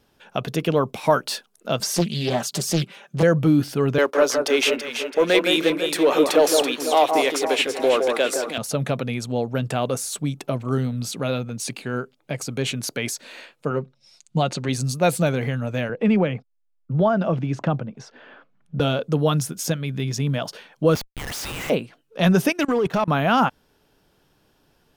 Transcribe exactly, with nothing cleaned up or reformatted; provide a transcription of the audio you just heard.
a particular part of C E S to see their booth or their presentation, or maybe even into a hotel suite off the exhibition floor, because you know, some companies will rent out a suite of rooms rather than secure exhibition space for lots of reasons. That's neither here nor there. Anyway, one of these companies, the the ones that sent me these emails, was C A. And the thing that really caught my eye